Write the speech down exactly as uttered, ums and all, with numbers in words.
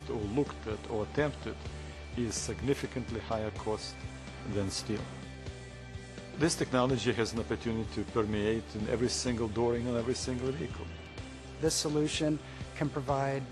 or looked at or attempted is significantly higher cost than steel. This technology has an opportunity to permeate in every single dooring on every single vehicle. This solution can provide